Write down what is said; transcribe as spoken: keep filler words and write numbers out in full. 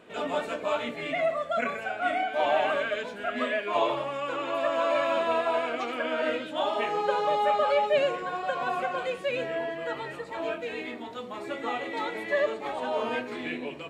Monster